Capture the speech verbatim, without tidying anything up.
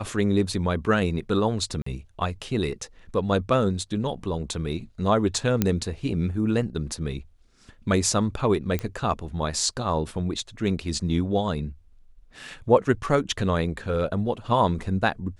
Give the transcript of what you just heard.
Suffering lives in my brain, it belongs to me, I kill it, but my bones do not belong to me, and I return them to him who lent them to me. May some poet make a cup of my skull from which to drink his new wine. What reproach can I incur, and what harm can that